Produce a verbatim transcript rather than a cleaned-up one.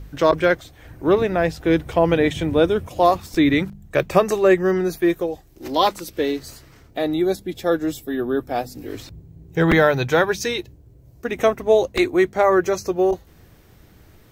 job jacks. Really nice, good combination. Leather cloth seating. Got tons of leg room in this vehicle, lots of space, and U S B chargers for your rear passengers. Here we are in the driver's seat. Pretty comfortable, eight way power adjustable.